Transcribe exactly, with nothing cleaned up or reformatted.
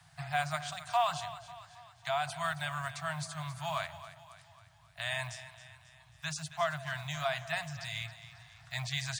has actually called you. God's word never returns to him void. And this is part of your new identity in Jesus